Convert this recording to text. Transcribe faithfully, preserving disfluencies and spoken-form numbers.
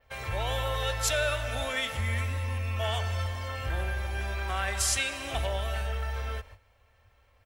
我將會遠望無涯星海。